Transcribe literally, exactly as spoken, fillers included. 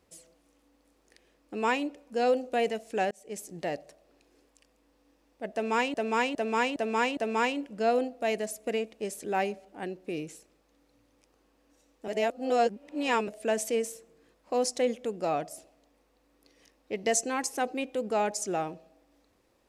The mind governed by the flesh is death. But the mind, the mind, the mind, the mind, the mind governed by the Spirit is life and peace. The flesh is hostile to God's. It does not submit to God's law.